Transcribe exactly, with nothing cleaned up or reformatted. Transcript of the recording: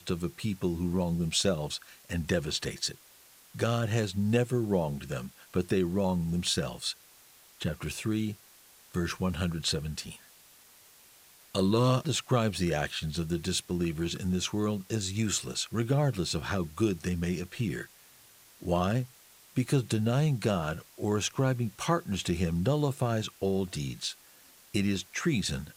of a people who wrong themselves and devastates it. God has never wronged them, but they wrong themselves. Chapter three, verse one hundred seventeen. Allah describes the actions of the disbelievers in this world as useless, regardless of how good they may appear. Why? Because denying God or ascribing partners to Him nullifies all deeds. It is treason